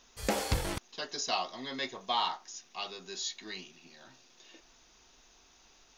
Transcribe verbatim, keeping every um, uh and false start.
Check this out. I'm going to make a box out of this screen here.